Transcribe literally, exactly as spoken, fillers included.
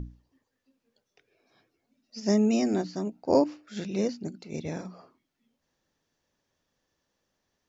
замена замков в железных дверях